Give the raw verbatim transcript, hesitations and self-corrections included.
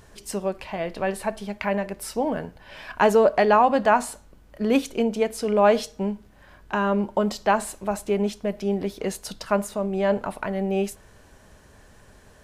zurückhält, weil es hat dich ja keiner gezwungen. Also erlaube das Licht in dir zu leuchten ähm, und das, was dir nicht mehr dienlich ist, zu transformieren auf eine nächste